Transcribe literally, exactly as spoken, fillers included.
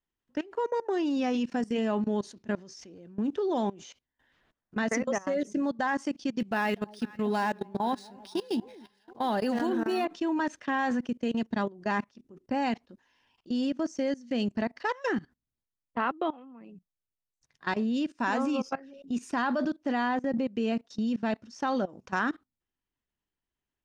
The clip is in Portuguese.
Tem como a mãe ir aí fazer almoço para você, é muito longe. Mas se você Verdade. se mudasse aqui de bairro, aqui pro lado nosso, aqui, ó, eu vou Aham. ver aqui umas casas que tenha para alugar aqui por perto e vocês vêm para cá. Tá bom, mãe. Aí faz Não, vou isso. fazer. E sábado traz a bebê aqui e vai pro salão, tá?